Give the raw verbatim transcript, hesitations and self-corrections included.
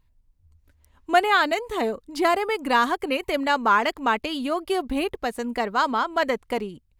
મને આનંદ થયો જ્યારે મેં ગ્રાહકને તેમના બાળક માટે યોગ્ય ભેટ પસંદ કરવામાં મદદ કરી.